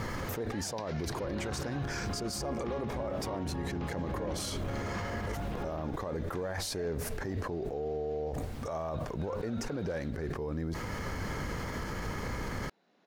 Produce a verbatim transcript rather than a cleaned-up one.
flippy side was quite interesting. So some, a lot of times you can come across um, quite aggressive people or uh, intimidating people, and he was